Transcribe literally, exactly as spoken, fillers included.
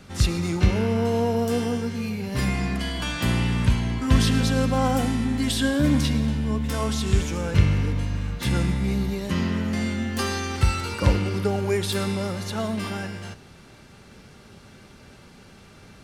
请你我的眼，如是这般的深情，若飘逝转眼成云烟，搞不懂为什么沧海